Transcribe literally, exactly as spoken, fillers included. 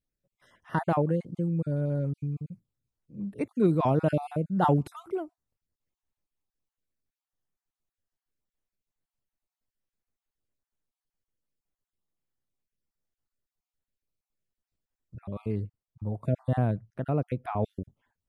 hạ đầu đấy, nhưng mà ít người gọi là đầu thớt lắm. Rồi, một không nha, cái đó là cây cầu.